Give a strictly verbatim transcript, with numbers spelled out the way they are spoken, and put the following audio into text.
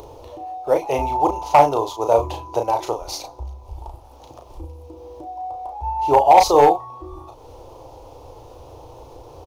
right? And you wouldn't find those without the naturalist. He will also